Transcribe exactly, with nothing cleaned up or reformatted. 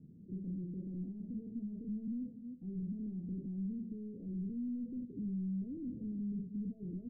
और यहाँ मैं आपको बताऊंगी कि यूं में कुछ नई नसीहा हुआ